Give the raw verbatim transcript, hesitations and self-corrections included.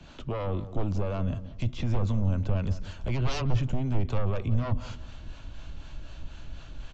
با گل زدنه، هیچ چیزی از اون مهمتر نیست. اگه غرق بشی تو این دیتا و اینا